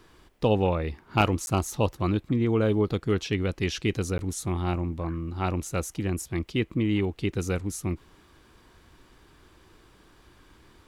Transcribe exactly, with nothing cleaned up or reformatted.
Tavaly háromszázhatvanöt millió lej volt a költségvetés, kétezer-huszonháromban háromszázkilencvenkét millió, kétezer-húsz